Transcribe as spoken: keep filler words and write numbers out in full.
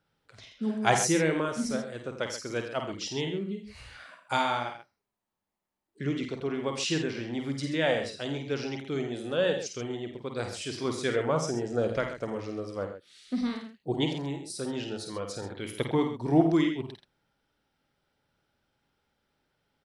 А серая масса – это, так сказать, обычные люди. А люди, которые вообще даже не выделяясь, о них даже никто и не знает, что они не попадают в число серой массы, не знаю, так это можно назвать. У них не заниженная самооценка. То есть такой грубый...